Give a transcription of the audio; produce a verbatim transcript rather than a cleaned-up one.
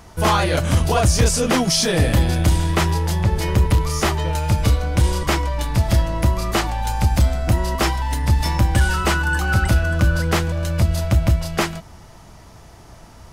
Fire, what's your solution?